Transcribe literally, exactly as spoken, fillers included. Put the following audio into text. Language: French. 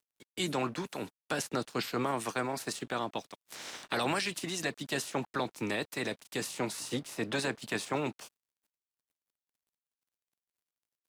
et dans le doute, on passe notre chemin. Vraiment, c'est super important. Alors moi, j'utilise l'application PlanteNet et l'application Seek. Ces deux applications, on